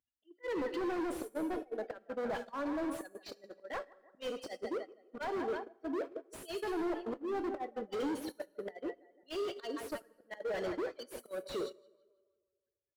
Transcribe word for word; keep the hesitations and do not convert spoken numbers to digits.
ఇతర ముఖ్యమైన సుగంధ కంపెనీల ఆన్లైన్ సమీక్షలను కూడా మీరు చదివి వారి ఉత్పత్తులు సేవలను వినియోగదారులు ఏ ఇష్టపడుతున్నారు, ఏ ఇష్టపడుతున్నారు అనేది తెలుసుకోవచ్చు.